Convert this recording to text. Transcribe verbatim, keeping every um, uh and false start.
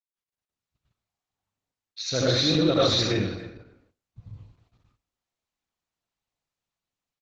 Secció tercera.